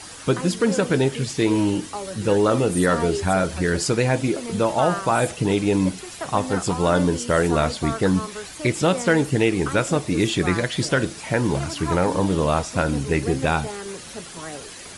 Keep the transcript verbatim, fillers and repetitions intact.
But this brings up an interesting dilemma the Argos have here. So they had the, the all five Canadian offensive linemen starting last week, and it's not starting Canadians. That's not the issue. They actually started ten last week, and I don't remember the last time they did that.